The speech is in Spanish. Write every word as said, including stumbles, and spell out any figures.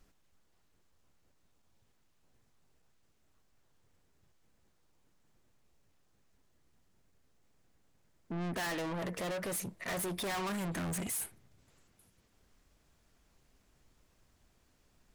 Dale, mujer, claro que sí. Así que vamos entonces.